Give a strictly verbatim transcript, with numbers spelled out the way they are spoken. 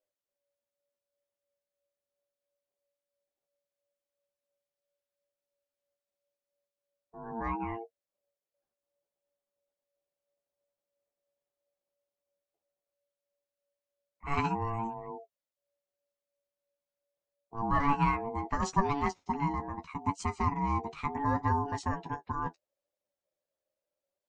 انت اصلا من الناس اللي لما بتحب تسافر بتحب اللي هو جو مثلا تروح تقعد